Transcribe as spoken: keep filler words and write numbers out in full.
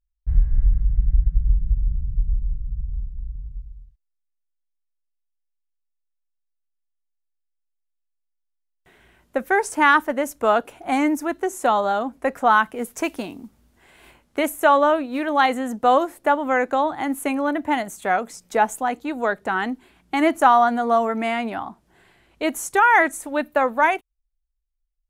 The first half of this book ends with the solo, "The Clock is Ticking." This solo utilizes both double vertical and single independent strokes, just like you've worked on, and it's all on the lower manual. It starts with the right